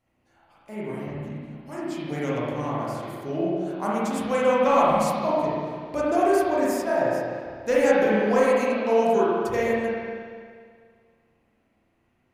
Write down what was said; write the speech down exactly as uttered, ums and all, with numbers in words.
Abraham, why didn't you wait on the promise, you fool? I mean, just wait on God. He spoke it. But notice what it says. They have been waiting over ten